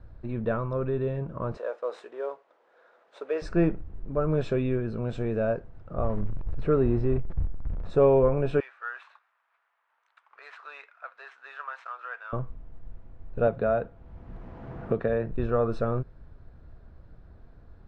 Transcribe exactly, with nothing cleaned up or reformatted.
you've downloaded in onto F L Studio. So basically what I'm going to show you is I'm going to show you that. Um, it's really easy. So I'm going to show you first. Basically, I've, this, these are my sounds right now that I've got. Okay, these are all the sounds.